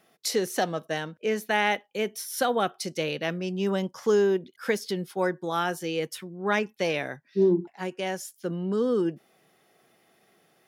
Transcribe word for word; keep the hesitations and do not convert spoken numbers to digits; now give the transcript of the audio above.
to some of them is that it's so up to date. I mean, you include Kristen Ford Blasey, it's right there. Mm. I guess the mood